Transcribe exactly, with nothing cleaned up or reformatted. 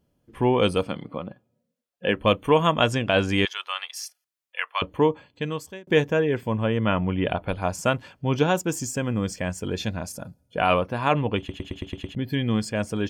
پرو اضافه میکنه. ایرپاد پرو هم از این قضیه جدا نیست. ایرپاد پرو که نسخه بهتر ایرفون های معمولی اپل هستن، مجهز به سیستم نویز کنسلیشن هستن که البته هر موقع که میتونی نویز کنسلیشن